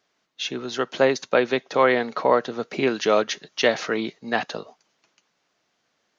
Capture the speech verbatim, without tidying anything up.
She was replaced by Victorian Court of Appeal judge Geoffrey Nettle.